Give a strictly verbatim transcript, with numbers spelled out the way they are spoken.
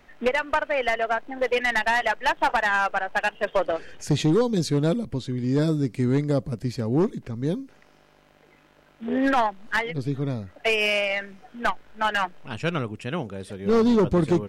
gran parte de la locación que tienen acá de la plaza para, para sacarse fotos. ¿Se llegó a mencionar la posibilidad de que venga Patricia Bullrich también? No. Al, no se dijo nada. Eh, no, no, no. Ah, yo no lo escuché nunca eso. Que no, digo, porque